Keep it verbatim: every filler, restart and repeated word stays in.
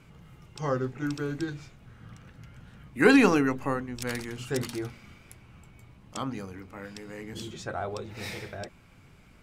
part of New Vegas. You're the only real part of New Vegas. Thank you. I'm the only real part of New Vegas. You just said I was. You can take it back.